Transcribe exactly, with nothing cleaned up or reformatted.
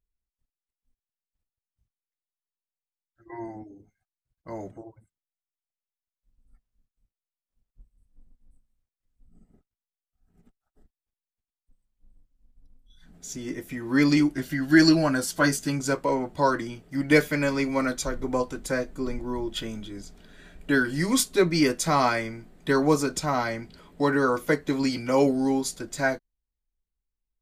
Oh, oh boy. See, if you really if you really want to spice things up of a party, you definitely want to talk about the tackling rule changes. There used to be a time, there was a time where there are effectively no rules to tackle